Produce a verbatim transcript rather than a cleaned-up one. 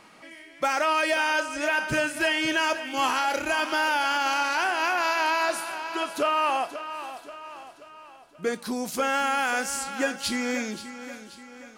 برای حضرت زینب محرم است دو تا به کوفه است یکی